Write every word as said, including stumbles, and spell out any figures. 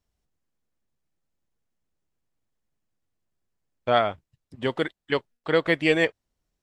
O sea, yo, cre- yo creo que tiene